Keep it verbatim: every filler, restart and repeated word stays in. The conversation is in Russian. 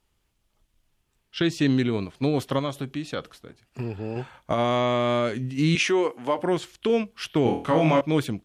шесть-семь миллионов. Ну, страна сто пятьдесят, кстати. Угу. А, и еще вопрос в том, что кого мы относим